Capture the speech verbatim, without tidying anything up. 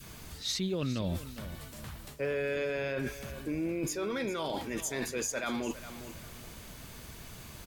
Sì o no? Eh, secondo me no, nel senso che sarà molto